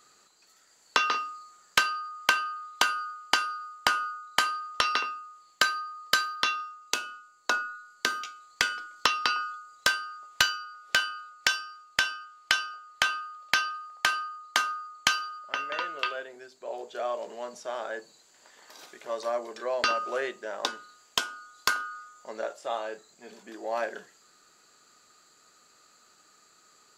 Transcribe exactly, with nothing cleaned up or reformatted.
I'm mainly letting this bulge out on one side because I will draw my blade down on that side and it'll be wider.